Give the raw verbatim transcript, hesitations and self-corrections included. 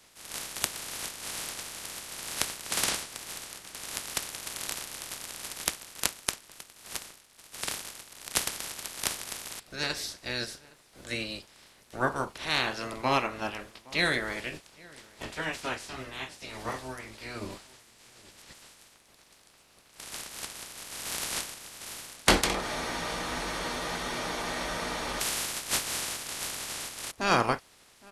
This is the rubber pads on the bottom that have deteriorated and turned into like some nasty rubbery goo. Oh, look.